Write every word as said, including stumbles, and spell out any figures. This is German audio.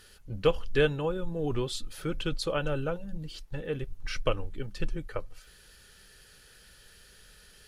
Doch der neue Modus führte zu einer lange nicht mehr erlebten Spannung im Titelkampf.